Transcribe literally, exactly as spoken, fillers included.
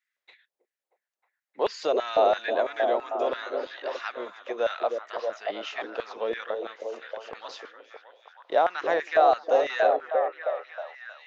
بُص، أنا للأمانة اليومين دول يعني حابب كده أفتح زي شركة صغيرة هنا في في مصر، يعني حاجة كده على الضيّق